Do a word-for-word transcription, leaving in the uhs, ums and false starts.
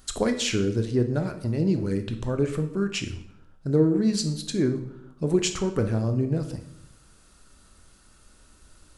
was quite sure that he had not in any way departed from virtue, and there were reasons, too, of which Torpenhow knew nothing.